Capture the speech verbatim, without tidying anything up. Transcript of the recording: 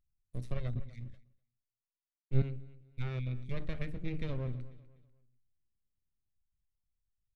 بتفرج على حاجات كتير. امم. آه، اتفرجت على حاجات اتنين كده برضه.